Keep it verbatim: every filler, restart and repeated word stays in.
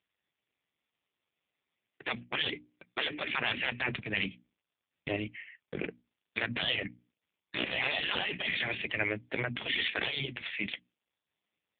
طب قول لي قول لي بص على الأسئلة بتاعته كده ليه؟ يعني مبدئيا الغاية بس كده ما ما تخشش في أي تفصيل.